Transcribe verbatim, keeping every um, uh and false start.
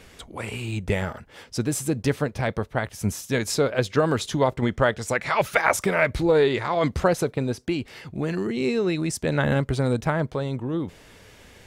It's way down. So this is a different type of practice. And so as drummers, too often we practice like, how fast can I play? How impressive can this be? When really we spend ninety-nine percent of the time playing groove.